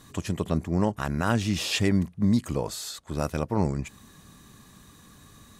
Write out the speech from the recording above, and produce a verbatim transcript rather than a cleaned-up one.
ottocentottantuno a Nagy Szemmiklós, scusate la pronuncia.